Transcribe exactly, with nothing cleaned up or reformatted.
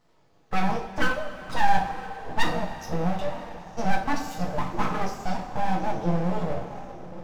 En tant qu'habitude, il est possible d'avancer pour le milieu.